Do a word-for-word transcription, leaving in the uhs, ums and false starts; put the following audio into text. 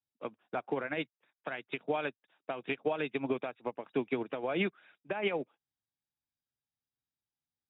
د کورنۍ تاوتریخوالی تاوتریخوالی چې موږ تاسو په پښتو کې ورته وایو دا یو